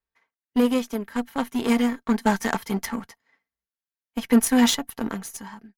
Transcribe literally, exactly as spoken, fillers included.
lege ich den Kopf auf die Erde und warte auf den Tod. Ich bin zu erschöpft, um Angst zu haben.